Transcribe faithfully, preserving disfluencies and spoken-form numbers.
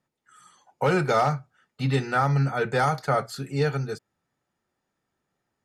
Olga, die den Namen Alberta zu Ehren des